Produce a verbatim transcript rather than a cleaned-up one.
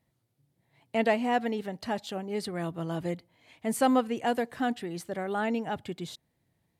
And I haven't even touched on Israel, beloved, and some of the other countries that are lining up to destroy.